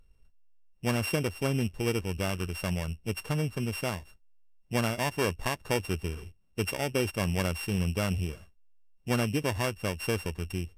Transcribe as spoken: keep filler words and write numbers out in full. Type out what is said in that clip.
When I send a flaming political dagger to someone, it's coming from the South. When I offer a pop culture theory, it's all based on what I've seen and done here. When I give a heartfelt social critique,